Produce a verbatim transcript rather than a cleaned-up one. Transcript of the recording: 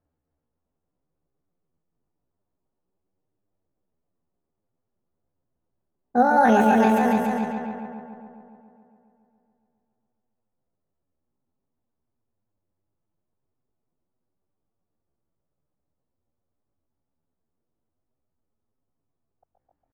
Oh, ya sé, ya sé, ya sé.